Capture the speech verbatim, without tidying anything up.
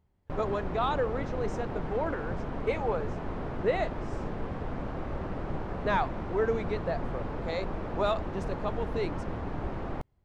But when God originally set the borders, it was this. Now, where do we get that from, okay? Well, just a couple things.